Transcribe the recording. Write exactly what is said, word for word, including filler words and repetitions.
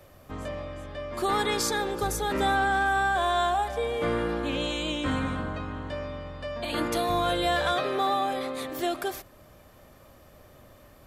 Corejam com saudade. Então olha, amor, vê o que